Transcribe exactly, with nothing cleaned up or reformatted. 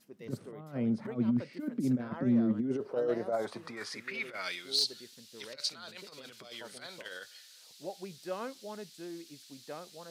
with their storytelling. How you should be mapping your user priority values to D S C P values. If that's not implemented by your vendor, what we don't want to do is we don't want to